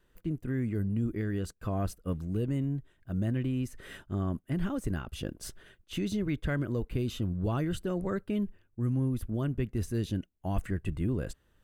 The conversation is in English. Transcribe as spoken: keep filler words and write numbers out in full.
through your new area's cost of living, amenities, um, and housing options. Choosing a retirement location while you're still working removes one big decision off your to-do list.